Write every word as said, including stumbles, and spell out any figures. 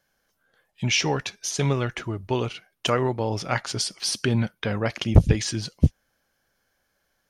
In short, similar to a bullet, gyroball's axis of spin directly faces forward.